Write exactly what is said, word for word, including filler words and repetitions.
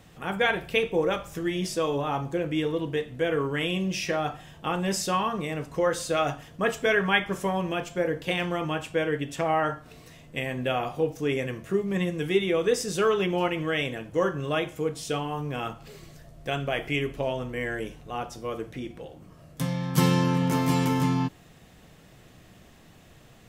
I've got it capoed up three, so I'm going to be a little bit better range uh, on this song. And of course, uh, much better microphone, much better camera, much better guitar, and uh, hopefully an improvement in the video. This is Early Morning Rain, a Gordon Lightfoot song uh, done by Peter, Paul, and Mary, lots of other people.